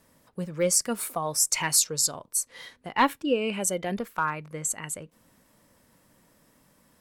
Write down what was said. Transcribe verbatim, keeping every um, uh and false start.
with risk of false test results. The F D A has identified this as a